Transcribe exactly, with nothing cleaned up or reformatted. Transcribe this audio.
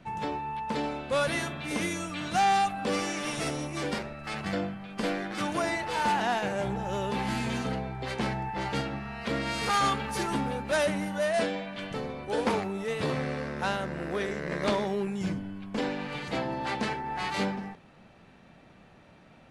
But if you love me the way I love you, come to me, baby. Oh yeah, I'm waiting on you.